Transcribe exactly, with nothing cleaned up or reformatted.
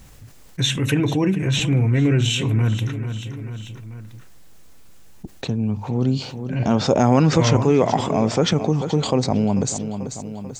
اسمه فيلم كوري اسمه ميموريز اوف ماردر. فيلم كوري؟ انا بص... هو انا ما بتفرجش على اه كوري، أخ- انا ما بتفرجش على كوري كوري خالص عموما، بس